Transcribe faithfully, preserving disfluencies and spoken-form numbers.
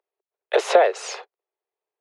Assess.